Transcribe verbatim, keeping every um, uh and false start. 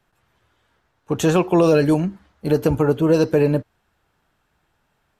Potser és el color de la llum i la temperatura de perenne.